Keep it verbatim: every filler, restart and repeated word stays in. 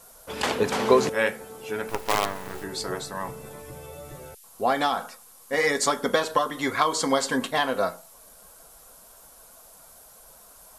It's goes. Hey, je ne peux pas review ce restaurant. Why not? Hey, it's like the best barbecue house in Western Canada.